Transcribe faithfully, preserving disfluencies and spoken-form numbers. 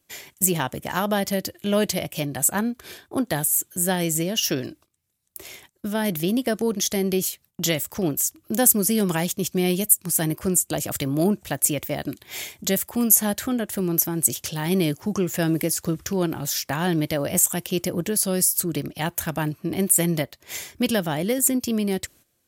Sie habe gearbeitet, Leute erkennen das an und das sei sehr schön. Weit weniger bodenständig Jeff Koons. Das Museum reicht nicht mehr, jetzt muss seine Kunst gleich auf dem Mond platziert werden. Jeff Koons hat hundertfünfundzwanzig kleine, kugelförmige Skulpturen aus Stahl mit der U S-Rakete Odysseus zu dem Erdtrabanten entsendet. Mittlerweile sind die Miniaturen